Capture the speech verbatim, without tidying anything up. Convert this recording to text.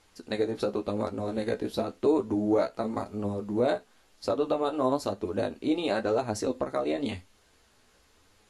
negatif satu tambah nol, negatif satu, dua tambah nol, dua, satu tambah nol, satu. Dan ini adalah hasil perkaliannya.